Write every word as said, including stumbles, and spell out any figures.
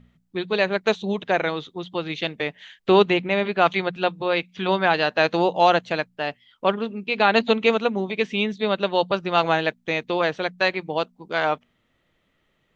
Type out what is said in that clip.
बिल्कुल ऐसा लगता है सूट कर रहे हैं उस उस पोजीशन पे। तो वो देखने में भी काफी मतलब वो एक फ्लो में आ जाता है, तो वो और अच्छा लगता है। और उनके गाने सुन के मतलब मूवी के सीन्स भी मतलब वापस दिमाग में आने लगते हैं, तो ऐसा लगता है कि बहुत